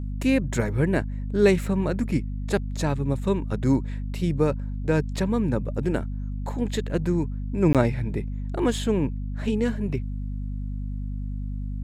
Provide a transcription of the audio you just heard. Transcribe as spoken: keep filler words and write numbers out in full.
ꯀꯦꯕ ꯗ꯭ꯔꯥꯏꯚꯔꯅ ꯂꯩꯐꯝ ꯑꯗꯨꯒꯤ ꯆꯞ ꯆꯥꯕ ꯃꯐꯝ ꯑꯗꯨ ꯊꯤꯕꯗ ꯆꯃꯝꯅꯕ ꯑꯗꯨꯅ ꯈꯣꯡꯆꯠ ꯑꯗꯨ ꯅꯨꯡꯉꯥꯏꯍꯟꯗꯦ ꯑꯃꯁꯨꯡ ꯍꯩꯅꯍꯟꯗꯦ ꯫